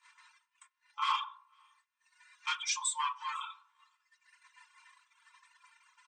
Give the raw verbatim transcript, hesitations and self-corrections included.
Ah, pas de chanson à moi.